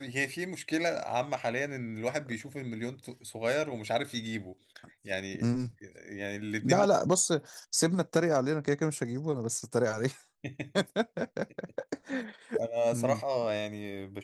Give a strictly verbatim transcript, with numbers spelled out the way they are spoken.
هي في مشكلة عامة حاليا ان الواحد بيشوف المليون ت- صغير ومش عارف يجيبه. يعني مم. يعني الاتنين لا لا، بص، سيبنا التريق علينا، كده كده مش هجيبه انا، بس التريق عليه. انا مم. صراحة يعني